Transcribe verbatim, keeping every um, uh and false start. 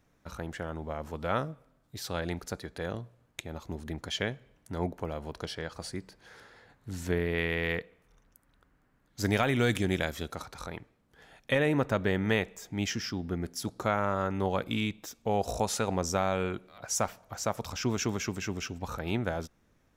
החיים שלנו בעבודה, ישראלים קצת יותר, כי אנחנו עובדים קשה, נהוג פה לעבוד קשה יחסית, וזה נראה לי לא הגיוני להעביר ככה את החיים. אלא אם אתה באמת מישהו שהוא במצוקה נוראית, או חוסר מזל, אסף, אסף אותך שוב ושוב ושוב ושוב ושוב בחיים, ואז